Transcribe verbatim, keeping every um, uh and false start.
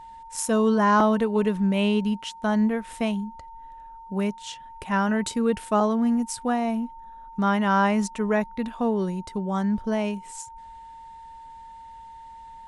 so loud it would have made each thunder faint, which, counter to it following its way, mine eyes directed wholly to one place.